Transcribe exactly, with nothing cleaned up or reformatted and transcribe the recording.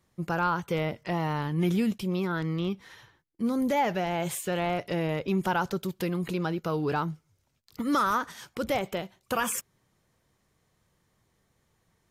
imparate eh, negli ultimi anni non deve essere eh, imparato tutto in un clima di paura, ma potete trasformare